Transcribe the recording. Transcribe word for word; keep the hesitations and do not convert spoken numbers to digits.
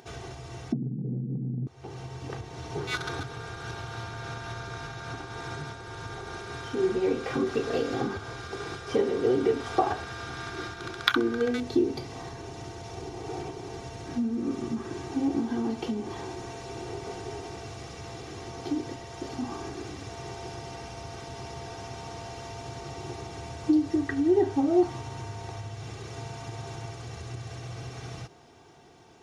She's very comfy right now. She has a really good spot. She's very cute. Hmm. I don't know how I can do this though. You're so beautiful.